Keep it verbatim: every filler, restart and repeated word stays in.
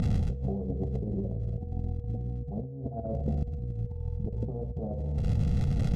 for the video. When you have the process